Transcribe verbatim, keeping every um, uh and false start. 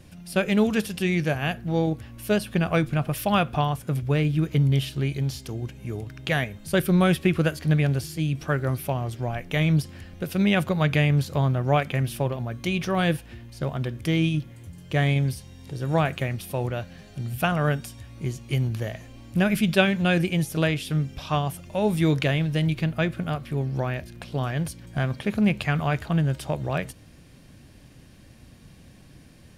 So in order to do that, well, first we're going to open up a file path of where you initially installed your game. So for most people, that's going to be under C Program Files Riot Games. But for me, I've got my games on a Riot Games folder on my D drive. So under D, Games, there's a Riot Games folder, and Valorant is in there. Now, if you don't know the installation path of your game, then you can open up your Riot client, um, click on the account icon in the top right.